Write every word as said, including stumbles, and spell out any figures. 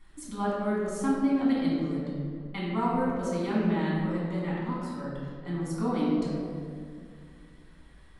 Miss Bludward was something of an invalid, and Robert was a young man who had been at Oxford and was going to